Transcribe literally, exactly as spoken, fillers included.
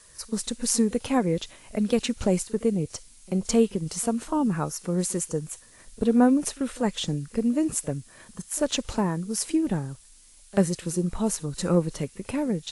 was to pursue the carriage and get you placed within it, and taken to some farmhouse for assistance, but a moment's reflection convinced them that such a plan was futile, as it was impossible to overtake the carriage.